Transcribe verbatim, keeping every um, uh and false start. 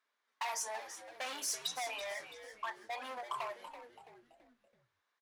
as a bass player on many recordings.